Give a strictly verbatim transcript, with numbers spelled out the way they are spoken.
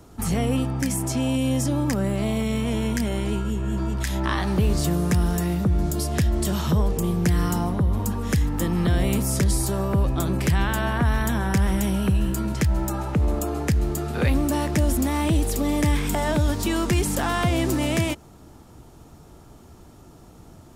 Take these tears away. I need your arms to hold me now. The nights are so unkind. Bring back those nights when I held you beside me.